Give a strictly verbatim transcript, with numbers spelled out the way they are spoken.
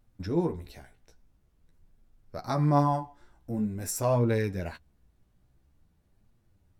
جور می کرد. و اما اون مثال درخت